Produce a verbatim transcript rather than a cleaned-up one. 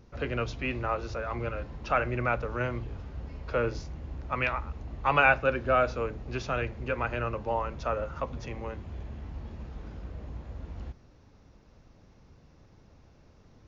picking up speed, and I was just like, I'm going to try to meet him at the rim because, I mean, I, I'm an athletic guy, so just trying to get my hand on the ball and try to help the team win.